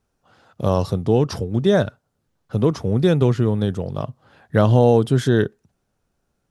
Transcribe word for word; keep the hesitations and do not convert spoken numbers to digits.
呃，很多宠物店，很多宠物店都是用那种的。然后就是